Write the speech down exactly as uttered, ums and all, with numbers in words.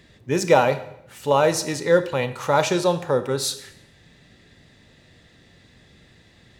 This guy flies his airplane, crashes on purpose,